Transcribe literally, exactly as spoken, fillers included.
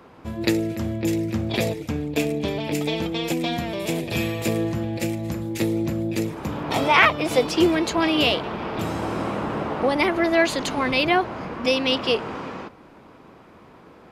And that is a T one twenty-eight. Whenever there's a tornado, they make it